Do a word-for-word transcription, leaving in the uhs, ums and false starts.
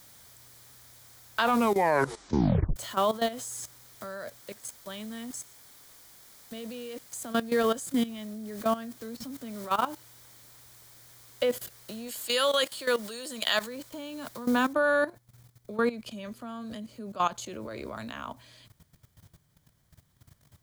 I don't know why I tell this or explain this. Maybe if some of you are listening and you're going through something rough, if you feel like you're losing everything, remember where you came from and who got you to where you are now.